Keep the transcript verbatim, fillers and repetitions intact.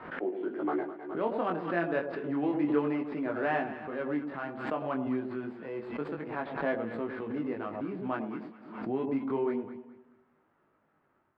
We also understand that you will be donating a rand for every time someone uses a specific hashtag on social media. Now, these monies will be going